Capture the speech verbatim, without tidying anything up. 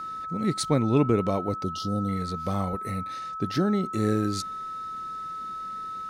Let me explain a little bit about what the journey is about. And the journey is